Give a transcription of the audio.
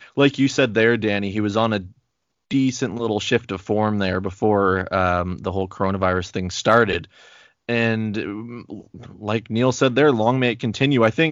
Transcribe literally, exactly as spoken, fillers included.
like you said there, Danny, he was on a decent little shift of form there before um, the whole coronavirus thing started. And like Neil said there, long may it continue. I think